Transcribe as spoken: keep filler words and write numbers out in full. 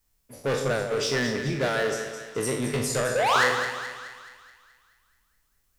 of course, what I was sharing with you guys is that you can start with